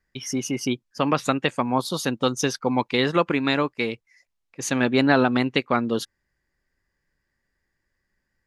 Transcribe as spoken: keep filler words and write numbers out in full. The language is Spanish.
Y sí, sí, sí, son bastante famosos, entonces como que es lo primero que, que se me viene a la mente cuando